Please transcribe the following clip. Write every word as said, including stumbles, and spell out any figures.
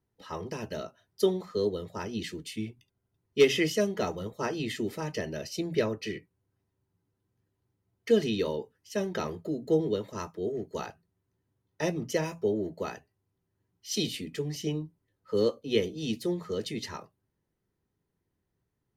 庞大的综合文化艺术区，也是香港文化艺术发展的新标志。这里有香港故宫文化博物馆、M 家博物馆、戏曲中心和演艺综合剧场。